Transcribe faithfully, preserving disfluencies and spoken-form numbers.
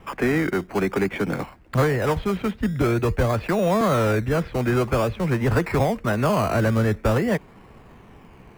pour les collectionneurs. Oui, alors ce, ce type d'opérations, hein, eh bien, ce sont des opérations, je vais dire, récurrentes maintenant à la Monnaie de Paris.